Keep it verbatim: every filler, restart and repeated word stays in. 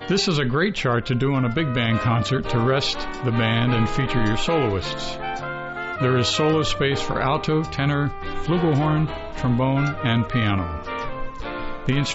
This is a great chart to do on a big band concert to rest the band and feature your soloists. There is solo space for alto, tenor, flugelhorn, trombone, and piano. The